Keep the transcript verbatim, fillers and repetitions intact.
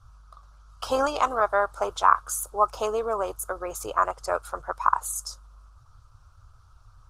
Kaylee and River play jacks, while Kaylee relates a racy anecdote from her past.